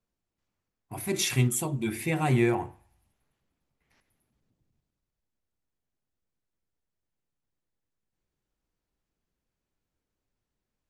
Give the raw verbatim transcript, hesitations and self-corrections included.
En fait, je serais une sorte de ferrailleur.